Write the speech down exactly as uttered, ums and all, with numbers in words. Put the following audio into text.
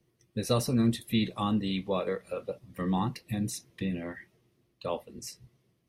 It is also known to feed on the water of Vermont and spinner dolphins.